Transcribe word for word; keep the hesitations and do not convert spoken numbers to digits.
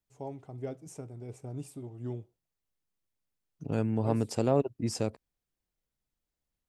formen kann. Wie alt ist er denn? Der ist ja nicht so jung. Ähm, Mohamed Weißt Salah oder Isak?